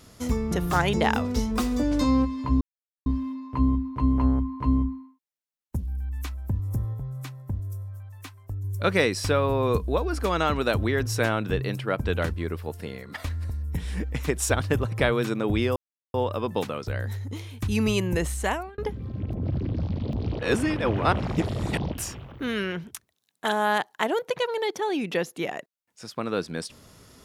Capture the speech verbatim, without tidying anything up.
to find out. Okay, so what was going on with that weird sound that interrupted our beautiful theme? It sounded like I was in the wheel of a bulldozer. You mean the sound? Is it a what? Hmm. Uh, I don't think I'm going to tell you just yet. Is this one of those mysteries?